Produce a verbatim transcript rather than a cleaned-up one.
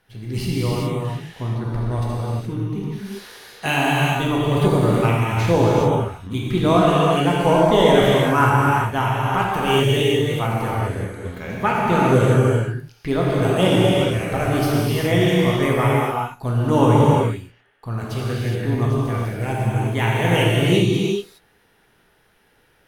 cioè divisioni contro il pronostico di tutti. Eh, abbiamo corso con la macchina solo. Il pilota, la coppia era formata da Patrese e Walter. Walter, pilota da Rally, era bravissimo di Rally, correva con noi, con la centotrentuno campionati mondiali Rally,